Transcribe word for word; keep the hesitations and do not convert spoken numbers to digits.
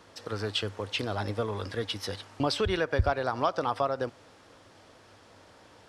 unsprezece porcine la nivelul întregii țări. Măsurile pe care le-am luat, în afară de